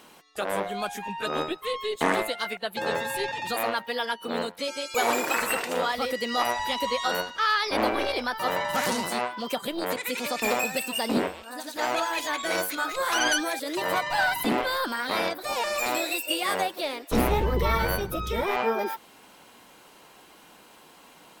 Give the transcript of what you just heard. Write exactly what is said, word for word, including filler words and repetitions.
quatre heures du match, je suis complètement pété. Je suis avec David et Lucie. J'en s'en appelle à la communauté. Ouais, on est parti, c'est pour aller. Rien que des morts, rien que des offs. Ah, les envoyer les matrophes. Après-midi, mon cœur frémit, c'est concentré, donc on baisse toute la nuit. J'abaisse ma voix, mais moi je n'y crois pas. C'est pas ma rêve, je veux rester avec elle. Tu sais, mon gars, c'était que pour une fois.